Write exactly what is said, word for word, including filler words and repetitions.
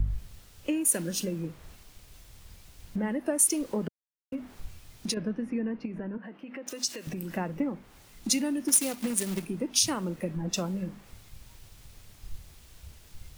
ਇਹ ਸਮਝ ਲਈਏ ਮੈਨੀਫੈਸਟਿੰਗ ਉਦੋਂ ਜਦੋਂ ਤੁਸੀਂ ਉਹਨਾਂ ਚੀਜ਼ਾਂ ਨੂੰ ਹਕੀਕਤ ਵਿੱਚ ਤਬਦੀਲ ਕਰਦੇ ਹੋ ਜਿਨ੍ਹਾਂ ਨੂੰ ਤੁਸੀਂ ਆਪਣੀ ਜ਼ਿੰਦਗੀ ਵਿੱਚ ਸ਼ਾਮਲ ਕਰਨਾ ਚਾਹੁੰਦੇ ਹੋ।